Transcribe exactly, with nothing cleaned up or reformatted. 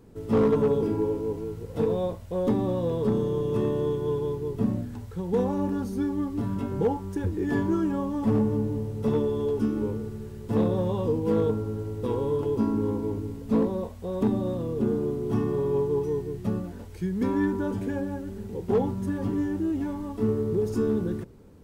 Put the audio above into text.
変わらず持っているよ。君だけ思っているよ。